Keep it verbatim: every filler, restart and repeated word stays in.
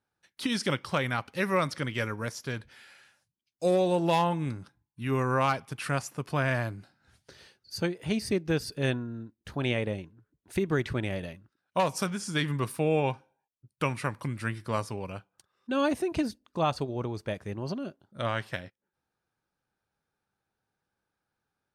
Q's going to clean up. Everyone's going to get arrested. All along, you were right to trust the plan. So he said this in twenty eighteen, February twenty eighteen. Oh, so this is even before Donald Trump couldn't drink a glass of water. No, I think his glass of water was back then, wasn't it? Oh, okay.